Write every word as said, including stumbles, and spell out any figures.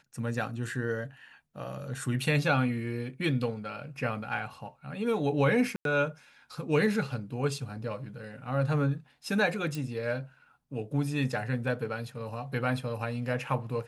怎么讲，就是呃，属于偏向于运动的这样的爱好。然后，因为我我认识的很，我认识很多喜欢钓鱼的人，而他们现在这个季节，我估计假设你在北半球的话，北半球的话应该差不多